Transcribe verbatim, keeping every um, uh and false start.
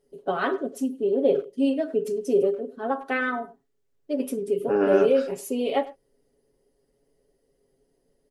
Toán của chi phí để thi các cái chứng chỉ đấy cũng khá là cao, như cái chứng chỉ quốc tế, À, cả xê ép